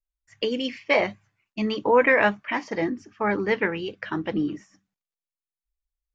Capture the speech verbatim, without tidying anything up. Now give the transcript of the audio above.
eighty-fifth in the order of precedence for livery companies.